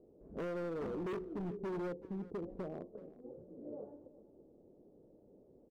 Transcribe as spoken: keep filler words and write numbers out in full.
or listen to what people talk.